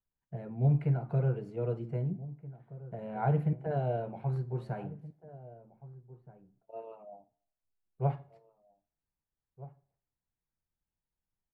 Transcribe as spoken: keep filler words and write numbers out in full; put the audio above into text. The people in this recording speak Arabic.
آه، ممكن اكرر الزيارة دي تاني. آه، عارف انت محافظة بورسعيد؟ آه، رحت.